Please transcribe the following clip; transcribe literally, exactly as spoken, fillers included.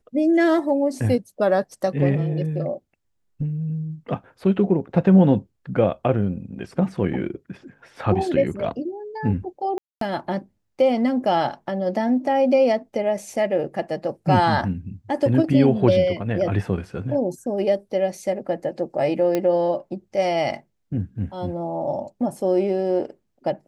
みんな保護施え、設から来たえ子なんですー、よ。うーん、あ、そういうところ、建物があるんですか？そういうサービスそうですね。というか。いろんうん。なところがあって、なんか、あの、団体でやってらっしゃる方とうん、うん、うん。うか、ん あと個 エヌピーオー 人法人とかね、でや、ありそうですよね。そうそうやってらっしゃる方とかいろいろいて、うん、うん、あうん。の、まあ、そういうか